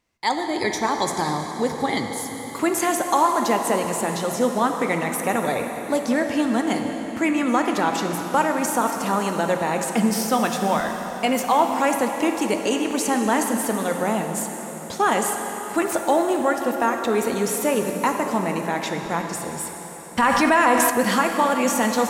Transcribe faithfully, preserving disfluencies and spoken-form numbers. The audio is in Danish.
Elevate your travel style with Quince. Quince has all the jet-setting essentials you'll want for your next getaway, like European linen, premium luggage options, buttery soft Italian leather bags, and so much more. And is all priced at fifty to eighty percent less than similar brands. Plus, Quince only works with factories that use safe and ethical manufacturing practices. Pack your bags with high-quality essentials